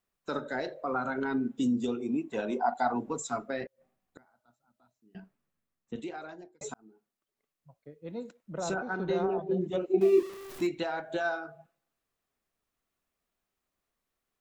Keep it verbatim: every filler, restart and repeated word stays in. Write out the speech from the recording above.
terkait pelarangan pinjol ini dari akar rumput sampai ke atas-atasnya. Jadi arahnya ke sana. Oke, ini berarti seandainya sudah... pinjol ini tidak ada